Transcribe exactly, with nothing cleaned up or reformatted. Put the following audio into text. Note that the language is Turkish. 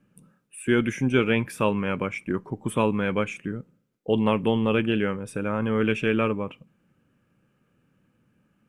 Suya düşünce renk salmaya başlıyor, koku salmaya başlıyor. Onlar da onlara geliyor mesela. Hani öyle şeyler var.